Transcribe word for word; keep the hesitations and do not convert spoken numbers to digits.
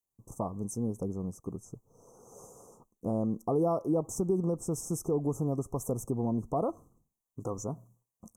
trwa, więc to nie jest tak, że on jest krótszy. Um, ale ja, ja przebiegnę przez wszystkie ogłoszenia duszpasterskie, bo mam ich parę. Dobrze.